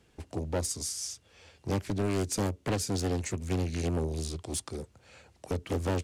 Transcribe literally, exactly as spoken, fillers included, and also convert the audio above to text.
ковба с някакви други яйца, пресен зеленчук винаги е имало за закуска, което е важно.